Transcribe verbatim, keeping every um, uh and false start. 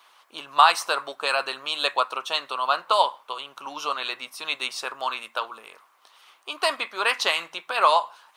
Il Meisterbuch era del millequattrocentonovantotto, incluso nelle edizioni dei Sermoni di Taulero. In tempi più recenti, però,